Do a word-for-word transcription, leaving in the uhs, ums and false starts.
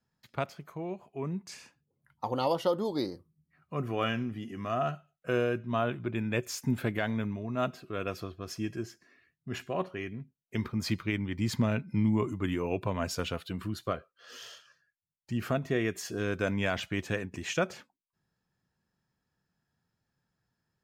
Patrick Hoch und Arunawa Chaudhuri. Und wollen wie immer äh, mal über den letzten vergangenen Monat oder das, was passiert ist, im Sport reden. Im Prinzip reden wir diesmal nur über die Europameisterschaft im Fußball. Die fand ja jetzt äh, dann ein Jahr später endlich statt.